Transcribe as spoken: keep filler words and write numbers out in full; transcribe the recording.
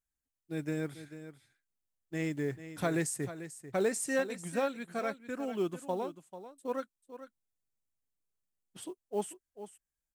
nedir? Neydi? Kalesi. Kalesi yani güzel bir karakteri oluyordu falan. Sonra sonra so- o